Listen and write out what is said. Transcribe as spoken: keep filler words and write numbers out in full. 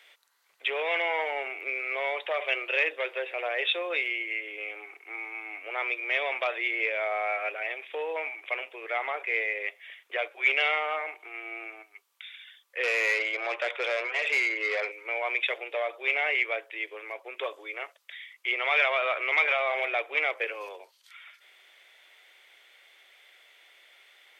Jo no, no estava fent res, vaig deixar l'ESO i un amic meu em va dir a la Enfo, fan un programa que hi ha cuina eh, i moltes coses més i el meu amic s'apuntava a cuina i vaig dir, doncs m'apunto a cuina. I no m'agradava no m'agradava molt la cuina, però